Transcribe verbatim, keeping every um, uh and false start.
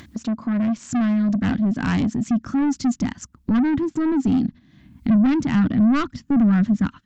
Mister Cordyce smiled about his eyes as he closed his desk, ordered his limousine, and went out and locked the door of his office.